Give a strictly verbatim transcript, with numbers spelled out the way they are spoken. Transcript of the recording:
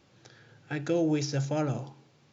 I go with the flow.